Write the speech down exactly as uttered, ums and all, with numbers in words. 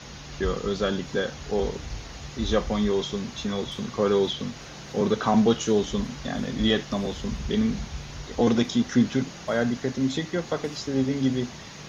diyor. Özellikle o Japonya olsun, Çin olsun, Kore olsun, orada Kamboçya olsun, yani Vietnam olsun. Benim oradaki kültür bayağı dikkatimi çekiyor. Fakat işte dediğim gibi